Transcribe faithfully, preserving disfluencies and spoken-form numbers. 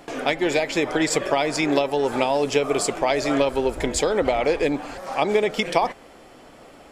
I think there's actually a pretty surprising level of knowledge of it, a surprising level of concern about it, and I'm going to keep talking.